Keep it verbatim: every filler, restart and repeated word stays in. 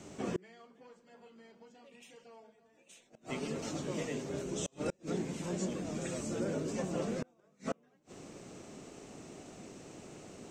मैं उनको इस महफिल में खुश आमदीद कहता हूँ।